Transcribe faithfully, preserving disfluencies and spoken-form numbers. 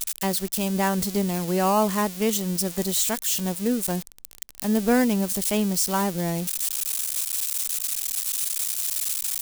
As we came down to dinner, we all had visions of the destruction of Louvre and the burning of the famous library.